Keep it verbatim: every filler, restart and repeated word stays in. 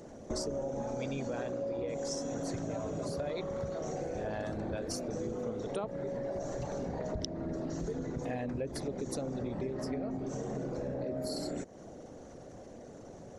So minivan V X insignia on the side, and that's the view from the top. And let's look at some of the details here. It's